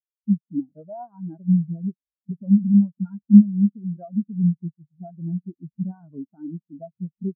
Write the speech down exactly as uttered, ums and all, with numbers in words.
Naravno, a naravno u želji da pomognemo maksimalno njihovim roditeljima koji su se sada našli u pravoj panici. Dakle, pred